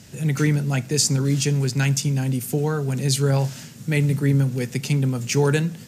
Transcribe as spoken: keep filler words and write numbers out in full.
An agreement like this in the region was nineteen ninety-four when Israel made an agreement with the Kingdom of Jordan